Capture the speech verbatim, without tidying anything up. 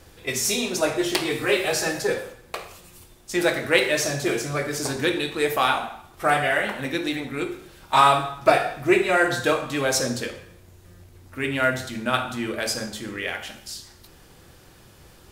It seems like this should be a great S N two. Seems like a great S N two. It seems like this is a good nucleophile, primary, and a good leaving group. Um, but Grignards don't do S N two. Grignards do not do S N two reactions.